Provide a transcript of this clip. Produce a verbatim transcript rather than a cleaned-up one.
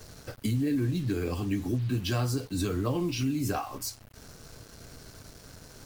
Il est le leader du groupe de jazz The Lounge Lizards.